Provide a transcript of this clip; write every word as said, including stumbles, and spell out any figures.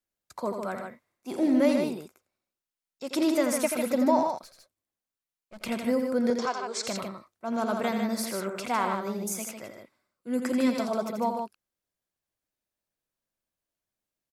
korpar. Det är omöjligt. Jag kan inte ens skaffa lite mat. Jag kröp mig upp under tallruskarna, bland alla brännässlor och krälande insekter. Och nu kunde jag inte hålla tillbaka